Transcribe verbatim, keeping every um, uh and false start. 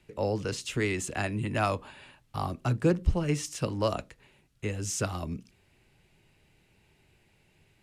oldest trees. And, you know, um, a good place to look is um,